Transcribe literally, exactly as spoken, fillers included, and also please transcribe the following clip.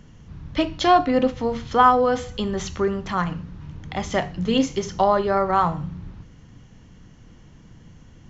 Picture beautiful flowers in the springtime, except this is all year round.